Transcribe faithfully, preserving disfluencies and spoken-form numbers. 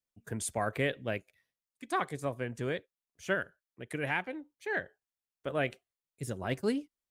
can spark it. Like, you can talk yourself into it. Sure. Like, could it happen? Sure. But like, is it likely?